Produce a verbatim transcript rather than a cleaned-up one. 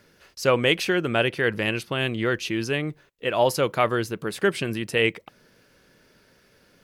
So make sure the Medicare Advantage plan you're choosing, it also covers the prescriptions you take.